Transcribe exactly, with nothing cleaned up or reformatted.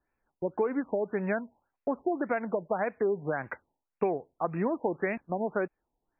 वो कोई भी सर्च इंजन उसको डिपेंड करता है पेज रैंक। तो अब यूं सोचें, मैंने सर्च